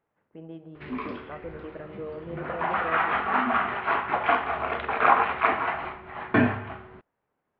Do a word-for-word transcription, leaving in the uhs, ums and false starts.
quindi di no, che mi riprendo, mi riprendo proprio.